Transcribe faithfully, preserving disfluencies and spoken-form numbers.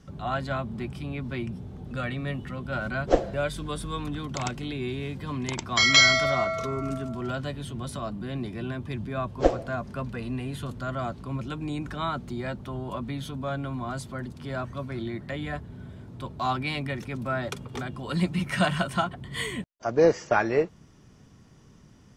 आज आप देखेंगे भाई गाड़ी में इंट्रो कर रहा यार। सुबह सुबह मुझे उठा के लिए ये कि हमने एक काम करना था। रात को मुझे बोला था कि सुबह सात बजे निकलना है, फिर भी आपको पता है आपका भाई नहीं सोता रात को, मतलब नींद कहाँ आती है। तो अभी सुबह नमाज पढ़ के आपका भाई लेटा ही है, तो आगे हैं घर के बाहर। मैं कॉल भी कर रहा था। अबे साले